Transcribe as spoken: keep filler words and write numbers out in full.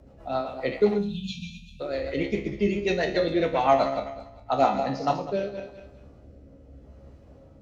ഏറ്റവും എനിക്ക് കിട്ടിയിരിക്കുന്ന ഏറ്റവും വലിയൊരു പാഠം അതാണ്. നമുക്ക്